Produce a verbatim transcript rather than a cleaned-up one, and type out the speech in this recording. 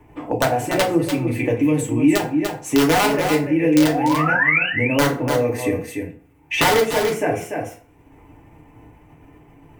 o para hacer algo significativo en su vida, se va a arrepentir el día de mañana de no haber tomado acción. Ya lo avisas.